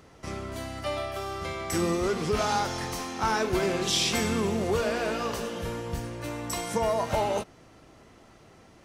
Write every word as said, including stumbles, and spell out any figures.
Good luck, I wish you well for all.